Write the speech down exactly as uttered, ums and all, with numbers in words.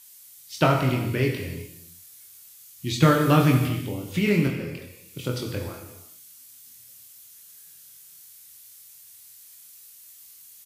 Stop eating bacon. You start loving people and feeding them bacon, if that's what they want.